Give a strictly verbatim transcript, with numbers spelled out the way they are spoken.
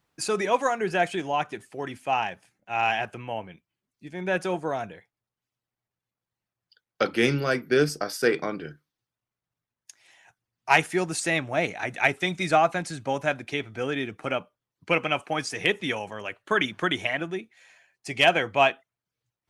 So the over-under is actually locked at forty-five uh, at the moment. Do you think that's over-under? A game like this, I say under. I feel the same way. I, I think these offenses both have the capability to put up put up enough points to hit the over, like pretty pretty handily together. But